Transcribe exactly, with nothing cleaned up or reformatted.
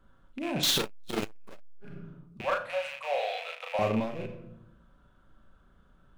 Yes, so work has gold at the bottom of it.